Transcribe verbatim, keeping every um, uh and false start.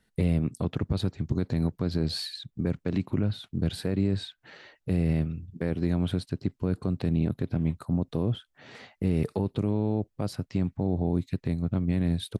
Em, otro pasatiempo que tengo pues es ver películas, ver series, em, ver digamos este tipo de contenido que también como todos. Eh, otro pasatiempo o hobby que tengo también es